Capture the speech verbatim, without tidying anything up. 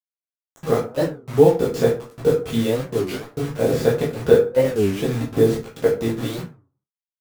And both the second and third P M will transmit at the second and third end of the disk respectively.